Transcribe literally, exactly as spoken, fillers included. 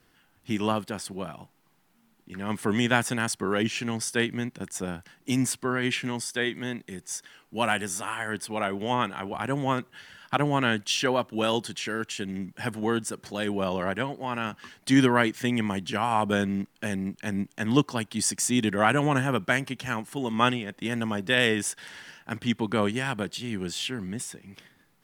He loved us well. You know, and for me, that's an aspirational statement. That's an inspirational statement. It's what I desire. It's what I want. I, I don't want, I don't want to show up well to church and have words that play well, or I don't want to do the right thing in my job and and and and look like you succeeded, or I don't want to have a bank account full of money at the end of my days, and people go, yeah, but gee, it was sure missing.